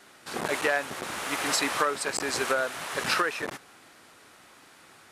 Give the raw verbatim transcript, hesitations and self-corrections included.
Again, you can see processes of um, attrition